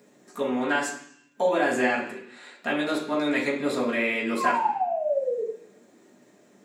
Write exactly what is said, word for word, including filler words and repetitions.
como unas obras de arte. También nos pone un ejemplo sobre los artistas.